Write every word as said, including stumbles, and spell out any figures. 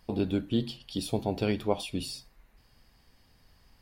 des deux pics qui sont en territoire suisse.